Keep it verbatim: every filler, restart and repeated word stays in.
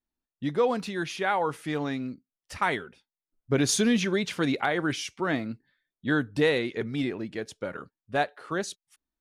You go into your shower feeling tired, but as soon as you reach for the Irish Spring, your day immediately gets better. That crisp